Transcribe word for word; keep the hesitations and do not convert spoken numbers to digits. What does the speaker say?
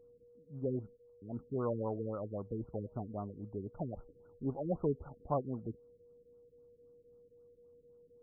you guys, I'm sure, are aware of our baseball countdown that we did with Cops. We've also partnered with